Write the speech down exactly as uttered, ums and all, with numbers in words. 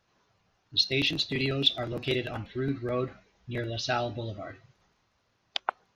The station studios are located on Frood Road near LaSalle Boulevard.